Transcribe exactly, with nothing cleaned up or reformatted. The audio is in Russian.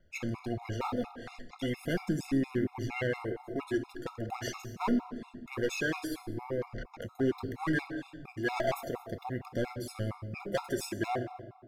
и фэнтези уже будет превращаясь в какое-то поле для авторов, которые пытаются как-то себя